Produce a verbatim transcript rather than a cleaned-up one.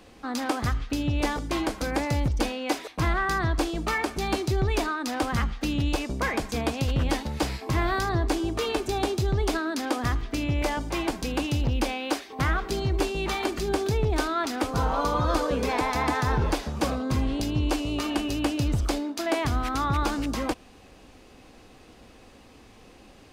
Giuliano, happy, happy birthday. Happy birthday, Giuliano, happy birthday. Happy B-Day, Giuliano, happy, happy B-Day. Happy B-Day, Giuliano, oh yeah. Feliz cumpleaños.